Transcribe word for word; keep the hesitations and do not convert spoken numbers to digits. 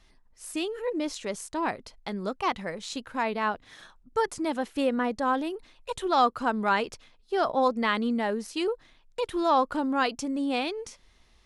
Seeing her mistress start and look at her, she cried out, "But never fear, my darling. It will all come right. Your old Nanny knows you. It will all come right in the end."